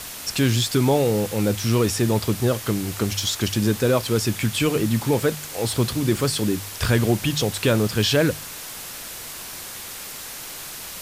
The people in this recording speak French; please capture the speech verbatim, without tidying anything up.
Parce que justement, on, on a toujours essayé d'entretenir, comme, comme je, ce que je te disais tout à l'heure, tu vois, cette culture. Et du coup, en fait, on se retrouve des fois sur des très gros pitchs, en tout cas à notre échelle.